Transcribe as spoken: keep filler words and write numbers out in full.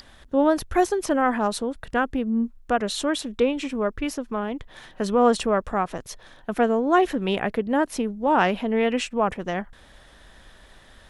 The woman's presence in our household could not be but a source of danger to our peace of mind, as well as to our profits, and for the life of me I could not see why Henrietta should want her there.